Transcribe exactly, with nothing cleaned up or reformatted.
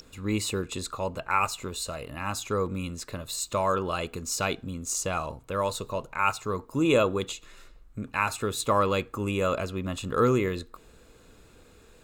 research is called the astrocyte, and astro means kind of star-like and cyte means cell. They're also called astroglia, which astro star-like glia, as we mentioned earlier, is